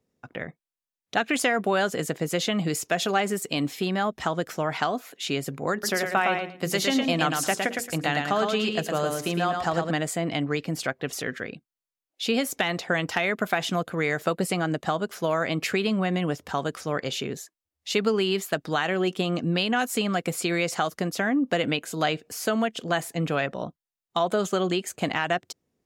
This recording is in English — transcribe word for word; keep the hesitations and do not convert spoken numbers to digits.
doctor. Doctor Sarah Boyles is a physician who specializes in female pelvic floor health. She is a board-certified physician, physician in obstetrics, obstetrics and gynecology, as well as female pelvic medicine and reconstructive surgery. She has spent her entire professional career focusing on the pelvic floor and treating women with pelvic floor issues. She believes that bladder leaking may not seem like a serious health concern, but it makes life so much less enjoyable. All those little leaks can add up